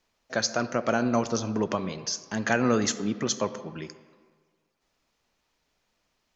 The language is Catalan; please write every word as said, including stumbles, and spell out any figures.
que estan preparant nous desenvolupaments, encara no disponibles pel públic.